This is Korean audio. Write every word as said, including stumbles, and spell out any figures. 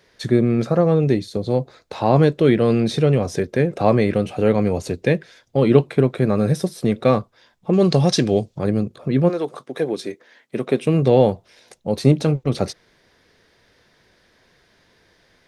지금 살아가는 데 있어서 다음에 또 이런 시련이 왔을 때, 다음에 이런 좌절감이 왔을 때, 어, 이렇게 이렇게 나는 했었으니까 한 번 더 하지 뭐, 아니면 이번에도 극복해보지. 이렇게 좀 더, 어, 진입장벽 자체를